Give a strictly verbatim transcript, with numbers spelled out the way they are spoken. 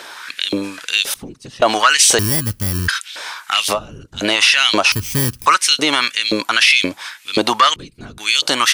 פונקציה שאמורה לסייע בתהליך, אבל הנאשם, כל הצדדים הם, הם אנשים, ומדובר בהתנהגויות אנושיות